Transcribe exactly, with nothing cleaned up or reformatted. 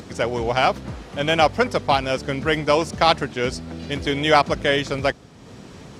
that we will have. And then our printer partners can bring those cartridges into new applications like